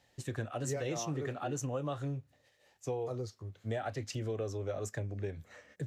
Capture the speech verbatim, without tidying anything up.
Wir können alles ja, fälschen, ja, wir können gut. alles neu machen. So, alles gut. Mehr Adjektive oder so wäre alles kein Problem.